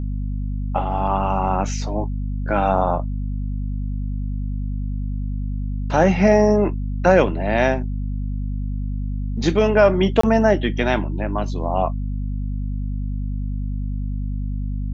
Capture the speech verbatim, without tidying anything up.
ああ、そっか。大変だよね。自分が認めないといけないもんね、まずは。